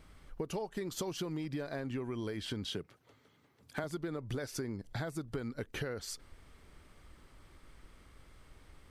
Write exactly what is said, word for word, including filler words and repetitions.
We're talking social media and your relationship. Has it been a blessing? Has it been a curse?